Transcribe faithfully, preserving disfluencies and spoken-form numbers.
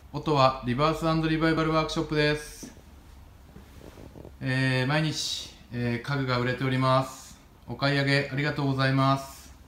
音はリバース&リバイバルワークショップです。えー、毎日、えー、家具が売れております。お買い上げありがとうございます。